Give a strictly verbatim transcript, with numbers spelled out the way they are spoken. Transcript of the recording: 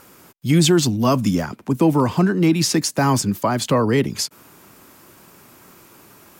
Users love the app with over one hundred eighty-six thousand five-star ratings.